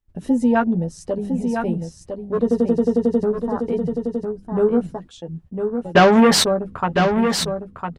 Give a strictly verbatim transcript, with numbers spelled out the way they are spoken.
A physiognomist studying his face, with his face, no thought in, no reflection, no reflection, no sort of content, no sort of content.